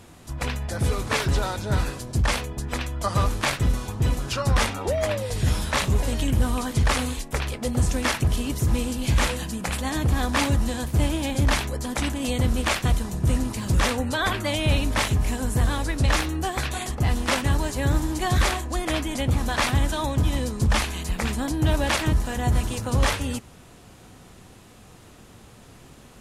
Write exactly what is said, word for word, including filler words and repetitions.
That feel good, John John. Uh-huh. Troy. Oh, thank you, Lord, for giving the strength that keeps me. I mean, it's like I'm worth nothing. Without you being in me, I don't think I would know my name. Cause I remember back when I was younger, when I didn't have my eyes on you. I was under attack, but I thank you for keeping.